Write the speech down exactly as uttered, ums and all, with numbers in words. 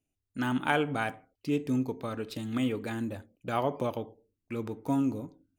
Nam Albert tye tung kupoto ceng me Uganda dok opoko lobo Congo